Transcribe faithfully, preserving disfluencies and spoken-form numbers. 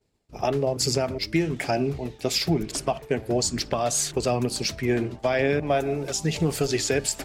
anderen zusammen spielen kann und das schult. Es macht mir großen Spaß, Posaune zu spielen, weil man es nicht nur für sich selbst